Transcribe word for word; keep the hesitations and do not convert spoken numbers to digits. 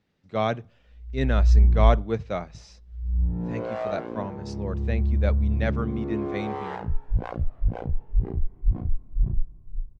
God in us and God with us. Thank you for that promise, Lord. Thank you that we never meet in vain here.